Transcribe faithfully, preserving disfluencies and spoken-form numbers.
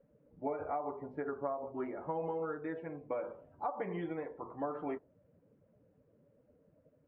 what I would consider probably a homeowner edition, but I've been using it for commercially.